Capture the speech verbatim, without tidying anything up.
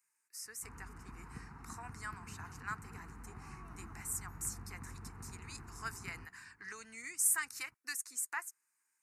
Ce secteur privé prend bien en charge l'intégralité des patients psychiatriques qui lui reviennent. L'ONU s'inquiète de ce qui se passe